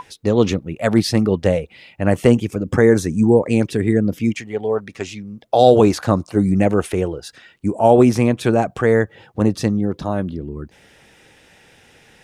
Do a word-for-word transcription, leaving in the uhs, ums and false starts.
diligently every single day. And I thank you for the prayers that you will answer here in the future, dear Lord, because you always come through. You never fail us. You always answer that prayer when it's in your time, dear Lord.